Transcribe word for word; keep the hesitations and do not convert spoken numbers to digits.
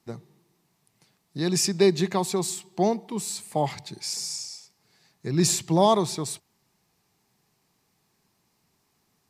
E ele se dedica aos seus pontos fortes. Ele explora os seus